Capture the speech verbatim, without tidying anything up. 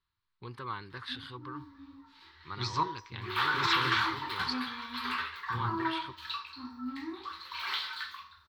وانت ما عندكش خبره. ما انا هقول لك يعني هو هو ما عندوش خبره.